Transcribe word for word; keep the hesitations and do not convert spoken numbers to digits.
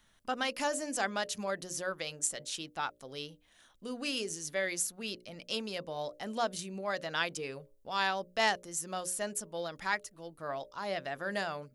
"But my cousins are much more deserving," said she thoughtfully. "Louise is very sweet and amiable and loves you more than I do, while Beth is the most sensible and practical girl I have ever known."